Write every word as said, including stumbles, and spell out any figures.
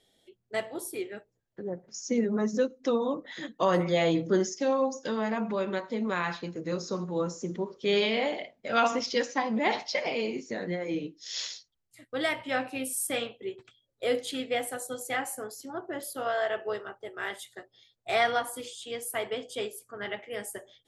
Não é possível. Não é possível, mas eu tô. Olha aí, por isso que eu, eu era boa em matemática, entendeu? Eu sou boa assim, porque eu assistia Cyber Chase, olha aí. Mulher, pior que sempre eu tive essa associação. Se uma pessoa era boa em matemática, ela assistia Cyber Chase quando era criança.